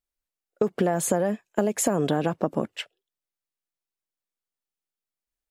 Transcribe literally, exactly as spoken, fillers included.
Uppläsare Alexandra Rappaport.